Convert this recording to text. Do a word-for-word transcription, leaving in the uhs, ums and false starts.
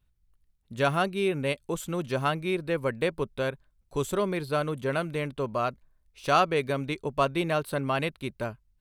ਜਹਾਂਗੀਰ ਨੇ ਉਸ ਨੂੰ ਜਹਾਂਗੀਰ ਦੇ ਵੱਡੇ ਪੁੱਤਰ ਖੁਸਰੋ ਮਿਰਜ਼ਾ ਨੂੰ ਜਨਮ ਦੇਣ ਤੋਂ ਬਾਅਦ ਸ਼ਾਹ ਬੇਗਮ ਦੀ ਉਪਾਧੀ ਨਾਲ ਸਨਮਾਨਿਤ ਕੀਤਾ।